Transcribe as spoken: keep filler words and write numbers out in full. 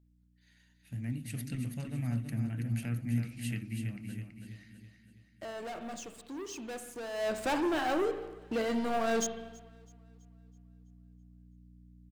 فاهماني؟ شفت اللقاء ده مع كان تقريبا مش عارف مين الشربيني ولا ايه. آه لا ما شفتوش، بس آه فاهمة قوي لانه